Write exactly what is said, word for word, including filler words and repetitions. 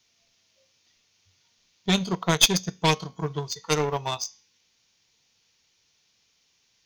Pentru că aceste patru producții care au rămas